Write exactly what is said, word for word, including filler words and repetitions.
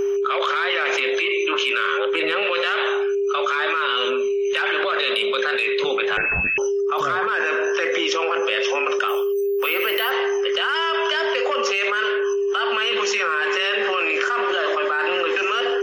เขาขายยาเสพติดอยู่ขี้หน้าเป็นยังบ่จับเขาขายมาจับอยู่บ่เดี๋ยวนี้บ่ทันได้โทรไปทันเขาขายมาแต่ปีสองพันแปด สองพันเก้าไปไปจับไปจับจับแต่คนเสพมันรับไหมผู้เสียหายแจ้งพวกนี้ข้ามเกิดคอยบาดนึงเลยจนหมด